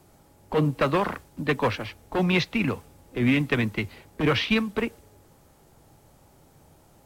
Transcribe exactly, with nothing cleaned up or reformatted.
contador de cosas, con mi estilo, evidentemente, pero siempre